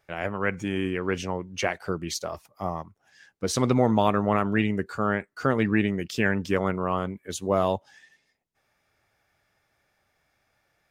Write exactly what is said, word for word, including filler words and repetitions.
I haven't read the original Jack Kirby stuff. Um, but some of the more modern one, I'm reading the current, currently reading the Kieran Gillen run as well.